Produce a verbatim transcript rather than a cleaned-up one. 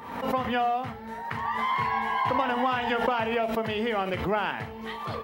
From y'all. Come on and wind your body up for me here on the grind.